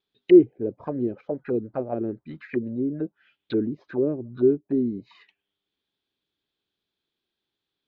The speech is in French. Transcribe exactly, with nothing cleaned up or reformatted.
est la première championne paralympique féminine de l'histoire de pays.